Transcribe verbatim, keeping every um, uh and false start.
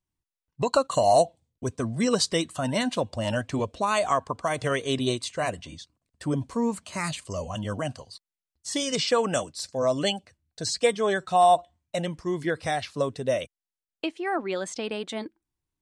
Book a call with the Real Estate Financial Planner to apply our proprietary eighty-eight strategies to improve cash flow on your rentals. See the show notes for a link to schedule your call and improve your cash flow today. If you're a real estate agent,